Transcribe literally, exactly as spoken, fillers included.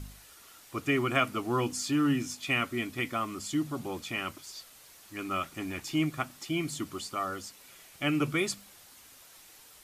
But they would have the World Series champion take on the Super Bowl champs in the in the team team superstars, and the base